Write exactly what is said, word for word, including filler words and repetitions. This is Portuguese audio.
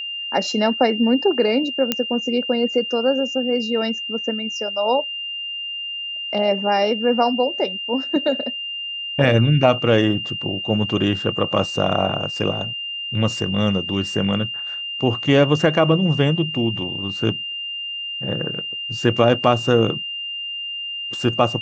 A China é um país muito grande para você conseguir conhecer todas essas regiões que você mencionou. É, vai levar um bom tempo. É, não dá para ir, tipo, como turista para passar, sei lá, uma semana, duas semanas, porque você acaba não vendo tudo. Você, você vai, passa, você passa